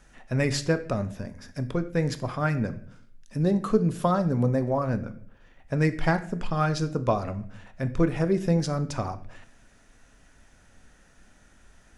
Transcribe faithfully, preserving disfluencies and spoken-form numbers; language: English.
and they stepped on things and put things behind them and then couldn't find them when they wanted them. And they packed the pies at the bottom and put heavy things on top